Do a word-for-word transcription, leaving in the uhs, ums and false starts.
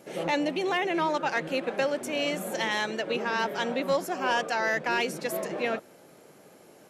Um, they've been learning all about our capabilities um, that we have, and we've also had our guys just, you know,